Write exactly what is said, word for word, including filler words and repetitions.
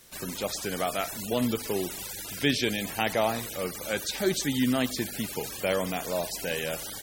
from Justin about that wonderful vision in Haggai of a totally united people there on that last day. Uh,